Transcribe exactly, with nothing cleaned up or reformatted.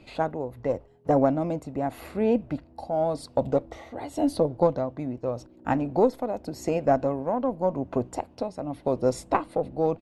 shadow of death, that we're not meant to be afraid because of the presence of God that will be with us. And it goes further to say that the rod of God will protect us, and of course the staff of God